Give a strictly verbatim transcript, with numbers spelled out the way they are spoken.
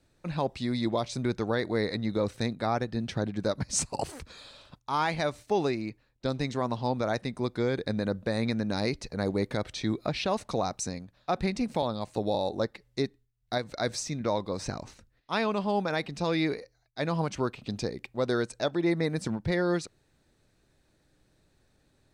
help you. You watch them do it the right way and you go, thank God I didn't try to do that myself. I have fully done things around the home that I think look good, and then a bang in the night and I wake up to a shelf collapsing, a painting falling off the wall. Like it, I've I've seen it all go south. I own a home and I can tell you, I know how much work it can take, whether it's everyday maintenance and repairs